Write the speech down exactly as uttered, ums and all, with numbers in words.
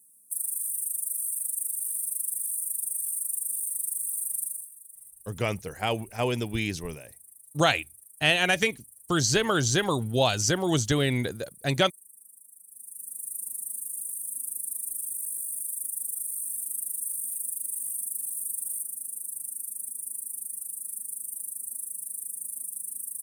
Or Gunther? How how in the weeds were they? Right. And and I think for Zimmer, Zimmer was. Zimmer was doing, and Gunther.